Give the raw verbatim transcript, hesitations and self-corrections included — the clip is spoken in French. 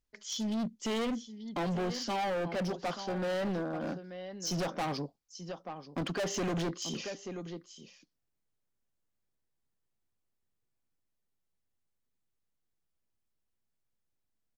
activité, en bossant quatre jours par semaine, euh, six heures par jour. six heures par jour. En tout cas, c'est l'objectif. En tout cas, c'est l'objectif.